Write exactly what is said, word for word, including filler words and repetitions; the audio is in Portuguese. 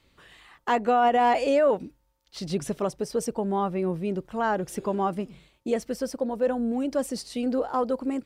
Agora, eu te digo, você falou, as pessoas se comovem ouvindo, claro que se comovem. E as pessoas se comoveram muito assistindo ao documentário.